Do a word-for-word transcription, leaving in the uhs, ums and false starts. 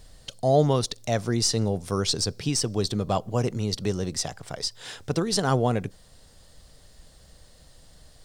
Almost every single verse is a piece of wisdom about what it means to be a living sacrifice. But the reason I wanted to